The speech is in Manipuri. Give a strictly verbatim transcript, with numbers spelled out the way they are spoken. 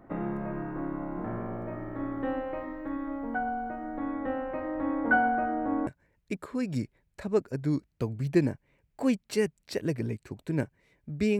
ꯑꯩꯈꯣꯏꯒꯤ ꯊꯕꯛ ꯑꯗꯨ ꯇꯧꯕꯤꯗꯅ ꯀꯣꯏꯆꯠ-ꯆꯠꯂꯒ ꯂꯩꯊꯣꯛꯇꯨꯅ ꯕꯦꯡꯛ